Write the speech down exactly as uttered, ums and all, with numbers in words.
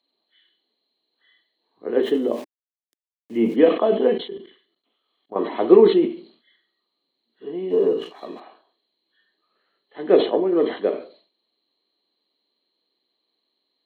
علاش لا؟ ليبيا قادرة تشد، منحقروش، يعني سبحان الله، متحقرش عمري ما نتحقر.